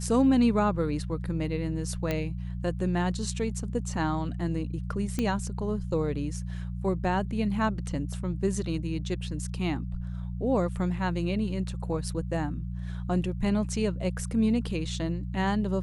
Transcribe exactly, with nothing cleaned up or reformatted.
So many robberies were committed in this way that the magistrates of the town and the ecclesiastical authorities forbade the inhabitants from visiting the Egyptians' camp or from having any intercourse with them, under penalty of excommunication and of a